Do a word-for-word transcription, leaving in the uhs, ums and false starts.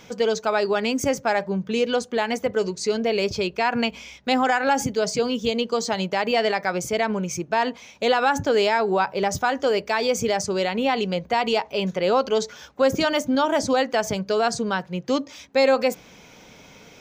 de los cabaiguanenses para cumplir los planes de producción de leche y carne, mejorar la situación higiénico-sanitaria de la cabecera municipal, el abasto de agua, el asfalto de calles y la soberanía alimentaria, entre otros, cuestiones no resueltas en toda su magnitud, pero que